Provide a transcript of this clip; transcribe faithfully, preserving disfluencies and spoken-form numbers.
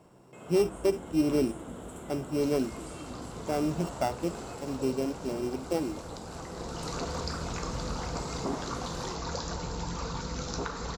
He took Kirill and Clement from his pocket and began playing with them.